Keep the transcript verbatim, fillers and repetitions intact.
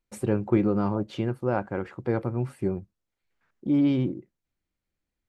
tranquilo na rotina. Falei, ah, cara, acho que eu vou pegar pra ver um filme. E